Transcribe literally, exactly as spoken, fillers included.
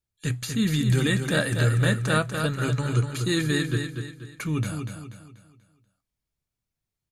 Les piévis de l'état et de méta prennent le nom de piévis de Tuda.